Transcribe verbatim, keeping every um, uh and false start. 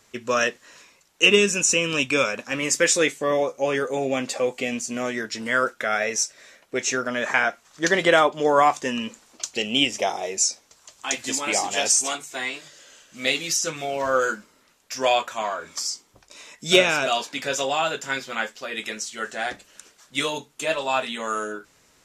but it is insanely good. I mean, especially for all, all your O one tokens and all your generic guys, which you're gonna have, you're gonna get out more often than these guys. I do want to suggest one thing: maybe some more draw cards. Yeah, spells, because a lot of the times when I've played against your deck, you'll get a lot of your